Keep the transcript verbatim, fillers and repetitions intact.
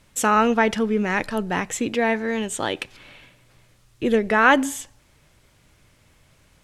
song by Toby Mac called Backseat Driver, and it's like either God's